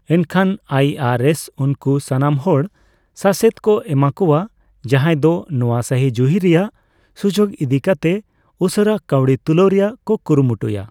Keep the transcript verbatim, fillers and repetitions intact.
ᱮᱱᱠᱷᱟᱱ ᱟᱭᱹ ᱟᱨᱹ ᱮᱥ ᱩᱱᱠᱩ ᱥᱟᱱᱟᱢ ᱦᱚᱲ ᱥᱟᱥᱮᱛ ᱠᱚ ᱮᱢᱟ ᱠᱚᱣᱟ ᱡᱟᱦᱟᱸᱭ ᱫᱚ ᱱᱚᱣᱟ ᱥᱟᱹᱦᱤᱡᱩᱦᱤ ᱨᱮᱭᱟᱜ ᱥᱩᱡᱳᱜᱽ ᱤᱫᱤ ᱠᱟᱛᱮ ᱩᱥᱟᱹᱨᱟ ᱠᱟᱹᱣᱰᱤ ᱛᱩᱞᱟᱹᱣ ᱨᱮᱭᱟᱜ ᱠᱚ ᱠᱩᱨᱩᱢᱩᱴᱩᱭᱟ ᱾